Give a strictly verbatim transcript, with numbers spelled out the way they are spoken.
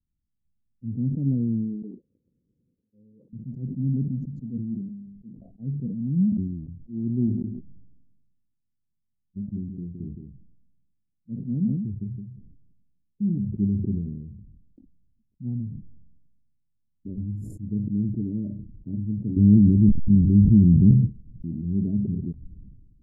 انت مثلا لو مثلا عايز تعمل لك نفسك سوبر هيرو، تبقى عايز تبقى مين مم. وليه؟ مثلا كده كده يعني لا بس ده ممكن اه عارف انت اللي هو الموديل ده اللي هو بقى